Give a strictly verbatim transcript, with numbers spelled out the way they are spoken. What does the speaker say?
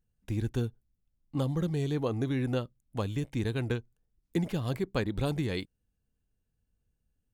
തീരത്ത് നമ്മടെ മേലേ വന്നുവീഴുന്ന വല്യ തിര കണ്ട് എനിക്കാകെ പരിഭ്രാന്തിയായി.